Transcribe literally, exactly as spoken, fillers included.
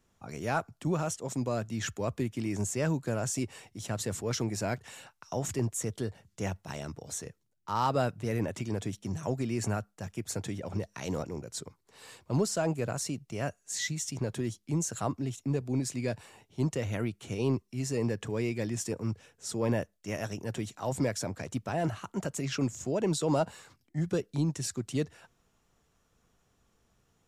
Ja, du hast offenbar die Sportbild gelesen. Serhou Guirassy, ich habe es ja vorher schon gesagt, auf den Zettel der Bayern-Bosse. Aber wer den Artikel natürlich genau gelesen hat, da gibt es natürlich auch eine Einordnung dazu. Man muss sagen, Guirassy, der schießt sich natürlich ins Rampenlicht in der Bundesliga. Hinter Harry Kane ist er in der Torjägerliste und so einer, der erregt natürlich Aufmerksamkeit. Die Bayern hatten tatsächlich schon vor dem Sommer über ihn diskutiert.